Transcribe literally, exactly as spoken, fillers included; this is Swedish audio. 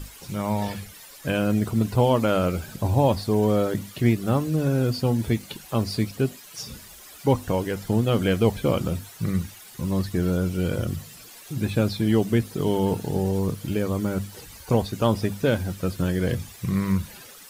Ja, en kommentar där. Jaha, så kvinnan som fick ansiktet borttaget, hon överlevde också, eller? Mm. Om man skriver, det känns ju jobbigt att, att leva med ett trasigt ansikte efter sån här grej. Mm.